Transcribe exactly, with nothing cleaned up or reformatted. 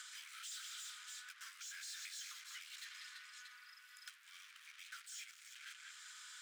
The process is complete. The world will be consumed.